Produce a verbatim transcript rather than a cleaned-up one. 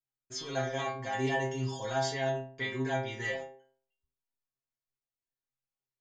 Venezuelarra gariarekin jolasean Perura bidea.